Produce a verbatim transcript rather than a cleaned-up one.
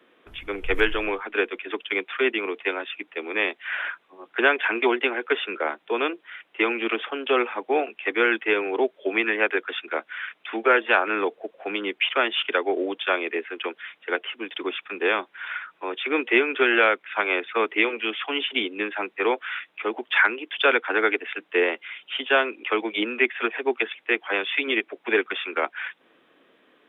지금 개별 종목 하더라도 계속적인 트레이딩으로 대응하시기 때문에 그냥 장기 홀딩 할 것인가 또는 대형주를 손절하고 개별 대응으로 고민을 해야 될 것인가 두 가지 안을 놓고 고민이 필요한 시기라고 오후장에 대해서는 좀 제가 팁을 드리고 싶은데요. 어, 지금 대응 전략상에서 대형주 손실이 있는 상태로 결국 장기 투자를 가져가게 됐을 때 시장 결국 인덱스를 회복했을 때 과연 수익률이 복구될 것인가